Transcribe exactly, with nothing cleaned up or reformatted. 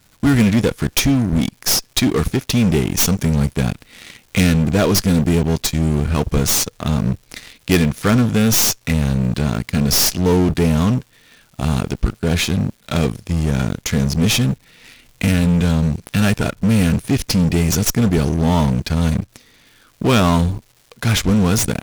We were going to do that for two weeks, two or fifteen days, something like that. And that was going to be able to help us um, get in front of this and uh, kind of slow down uh, the progression of the uh, transmission. And um, and I thought, man, fifteen days, that's going to be a long time. Well, gosh, when was that?